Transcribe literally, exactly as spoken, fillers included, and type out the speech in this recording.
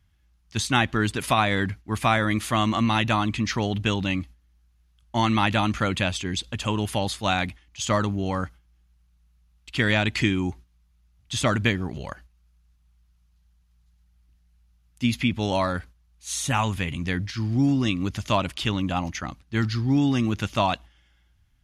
The snipers that fired were firing from a Maidan-controlled building on Maidan protesters, a total false flag to start a war, to carry out a coup, to start a bigger war. These people are salivating. They're drooling with the thought of killing Donald Trump. They're drooling with the thought